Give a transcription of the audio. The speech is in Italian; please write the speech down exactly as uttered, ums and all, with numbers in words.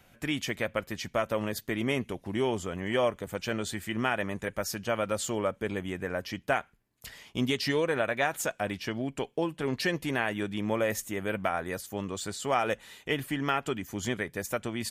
Attrice che ha partecipato a un esperimento curioso a New York facendosi filmare mentre passeggiava da sola per le vie della città. In dieci ore la ragazza ha ricevuto oltre un centinaio di molestie verbali a sfondo sessuale e il filmato diffuso in rete è stato visto